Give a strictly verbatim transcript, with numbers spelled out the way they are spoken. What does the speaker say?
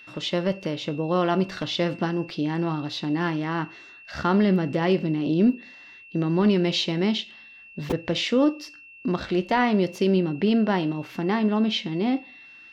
חושבת שבורא עולם מתחשב בנו כי ינואר השנה היה חם למדי ונעים, עם המון ימי שמש, ופשוט מחליטה אם יוצאים עם הבימבה, עם האופניים, לא משנה,